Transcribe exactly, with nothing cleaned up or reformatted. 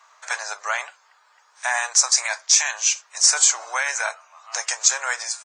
in the brain, and something had changed in such a way that they can generate this